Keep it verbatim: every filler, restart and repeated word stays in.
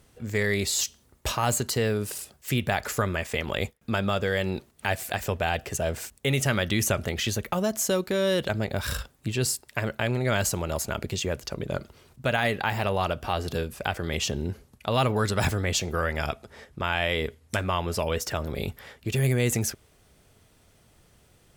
very positive feedback from my family. My mother, and I, I feel bad because I've, anytime I do something, she's like, oh, that's so good. I'm like, ugh, you just, I'm, I'm going to go ask someone else now because you had to tell me that. But I, I had a lot of positive affirmation, a lot of words of affirmation growing up. My, my mom was always telling me, you're doing amazing.